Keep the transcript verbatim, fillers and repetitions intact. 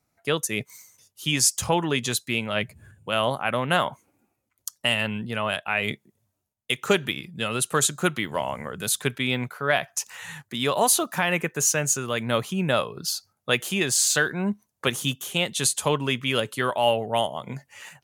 guilty. He's totally just being like, well, I don't know. And, you know, I, I it could be, you know, this person could be wrong or this could be incorrect. But you also kind of get the sense of like, no, he knows. Like, he is certain, but he can't just totally be like, you're all wrong.